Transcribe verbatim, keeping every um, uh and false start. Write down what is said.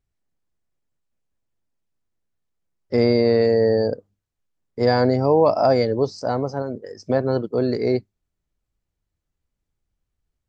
إيه يعني هو اه يعني بص انا مثلا سمعت ناس بتقول لي ايه.